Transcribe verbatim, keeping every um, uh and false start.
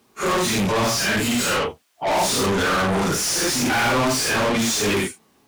Protein Plus, and Keto. Also, there are more than sixty add-ons to help you save